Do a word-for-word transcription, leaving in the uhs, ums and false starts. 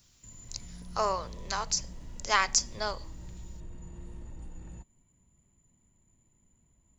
Oh, not that, no.